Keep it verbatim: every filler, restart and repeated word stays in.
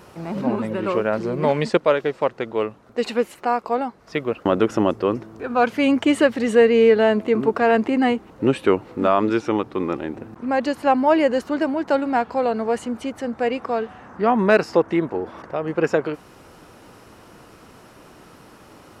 Nu îngrijorează. Nu, mi se pare că e foarte gol. Deci veți sta acolo? Sigur. Mă duc să mă tund. Vor fi închise frizăriile în timpul carantinei? Nu știu, dar am zis să mă tund înainte. Mergeți la mall, e destul de multă lume acolo, nu vă simțiți în pericol? Eu am mers tot timpul, am impresia că